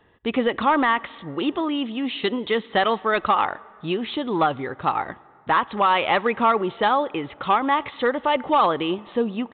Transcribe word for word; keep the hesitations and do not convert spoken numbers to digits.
Because at CarMax, we believe you shouldn't just settle for a car. You should love your car. That's why every car we sell is CarMax certified quality, so you